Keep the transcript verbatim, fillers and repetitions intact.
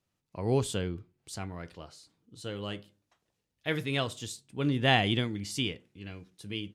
are also samurai class. So like everything else, just when you're there, you don't really see it. You know, to me,